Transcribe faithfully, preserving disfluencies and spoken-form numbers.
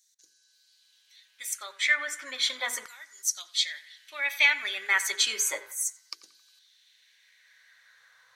The sculpture was commissioned as a garden sculpture for a family in Massachusetts.